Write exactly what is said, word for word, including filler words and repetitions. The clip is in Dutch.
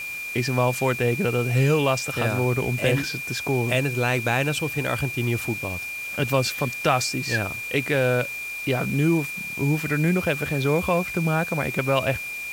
is een wel een voorteken dat het heel lastig gaat ja. worden om en, tegen ze te scoren. En het lijkt bijna alsof je in Argentinië voetbalt. Het was fantastisch. Ja. Ik, uh, ja, nu hoeven we er nu nog even geen zorgen over te maken. Maar ik heb wel echt